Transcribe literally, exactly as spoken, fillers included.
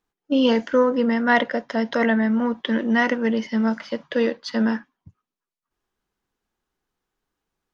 Nii ei pruugi me märgata, et oleme muutunud närvilisemaks ja tujutseme.